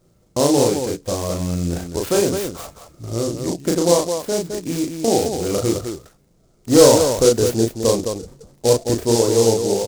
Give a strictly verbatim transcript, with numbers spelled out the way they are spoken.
Aloitetaan på svenska. Jocke, du var född i Åbo, eller hur? Ja, föddes nittonhundraåttiotvå i Åbo